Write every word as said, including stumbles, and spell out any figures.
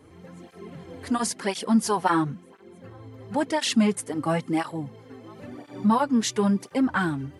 Knusprig und so warm. Butter schmilzt in goldener Ruhe. Morgenstund im Arm.